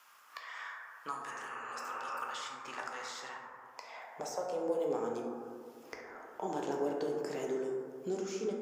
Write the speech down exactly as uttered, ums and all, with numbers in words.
Non vedrò la nostra piccola scintilla crescere, ma so che è in buone mani. Omar la guardò incredulo, non riuscì neppure